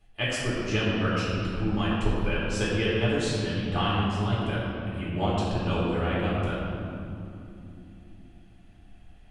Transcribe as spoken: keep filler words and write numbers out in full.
Expert gem merchant to whom I took them said he had never seen any diamonds like them, and he wanted to know where I got them.